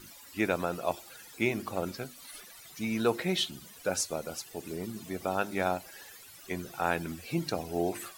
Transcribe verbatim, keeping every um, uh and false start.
jedermann auch gehen konnte. Die Location, das war das Problem. Wir waren ja in einem Hinterhof